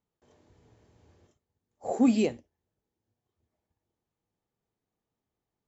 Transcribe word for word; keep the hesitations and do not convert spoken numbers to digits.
хуен